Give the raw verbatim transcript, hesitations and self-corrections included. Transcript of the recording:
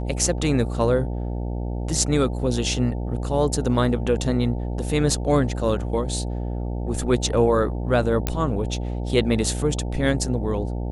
Accepting the color, this new acquisition recalled to the mind of D'Artagnan the famous orange-colored horse, with which, or rather upon which, he had made his first appearance in the world.